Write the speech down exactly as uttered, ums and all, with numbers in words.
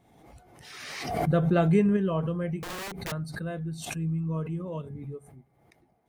The plugin will automatically transcribe the streaming audio or video feed.